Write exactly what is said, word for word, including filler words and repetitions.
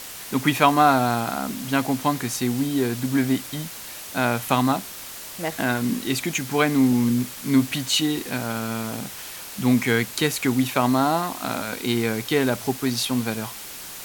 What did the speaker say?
Donc oui, Pharma à bien comprendre que c'est oui, W I, euh, Pharma. Merci. Euh, est-ce que tu pourrais nous, nous pitcher euh, donc, euh, qu'est-ce que oui Pharma euh, et euh, quelle est la proposition de valeur ?